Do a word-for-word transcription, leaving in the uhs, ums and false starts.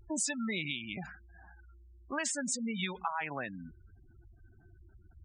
Listen to me. Listen to me, you island.